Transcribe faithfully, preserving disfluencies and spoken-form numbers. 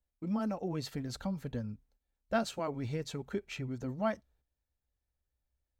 we might not always feel as confident. That's why we're here to equip you with the right